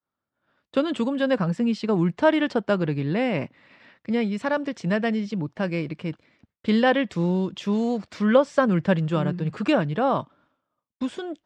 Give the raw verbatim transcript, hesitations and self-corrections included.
저는 조금 전에 강승희 씨가 울타리를 쳤다 그러길래 그냥 이 사람들 지나다니지 못하게 이렇게 빌라를 두, 쭉 둘러싼 울타리인 줄 알았더니 음. 그게 아니라 무슨